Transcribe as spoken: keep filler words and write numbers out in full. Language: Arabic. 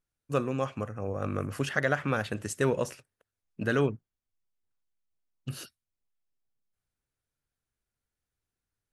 يفضل لونه احمر، هو ما ما فيهوش حاجه لحمه عشان تستوي اصلا، ده لون.